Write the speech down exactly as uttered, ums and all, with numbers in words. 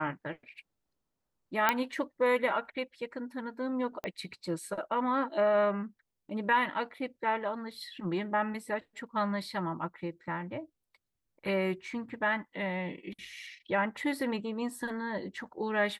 vardır. Yani çok böyle akrep yakın tanıdığım yok açıkçası ama e, hani ben akreplerle anlaşır mıyım? Ben mesela çok anlaşamam akreplerle. E, çünkü ben e, ş- yani çözemediğim insanı çok uğraş